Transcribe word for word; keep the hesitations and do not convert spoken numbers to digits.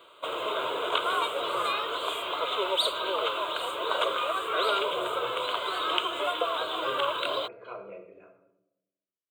ข่าวใหญ่อยู่แล้ว